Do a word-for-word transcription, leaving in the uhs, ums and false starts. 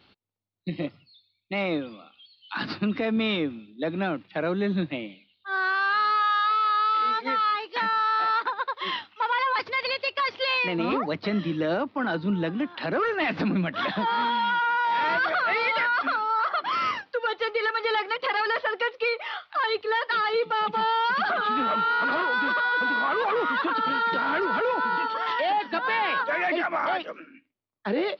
नाही, अजून काय मी लग्न ठरवलेलं नाही. वचन दिले ते कसले? नाही वचन दिलं पण अजून लग्न ठरवलं नाही असं मी म्हटलं. तू वचन दिलं म्हणजे लग्न ठरवल्यासारखंच की. ऐकलं आई बाबा? अरे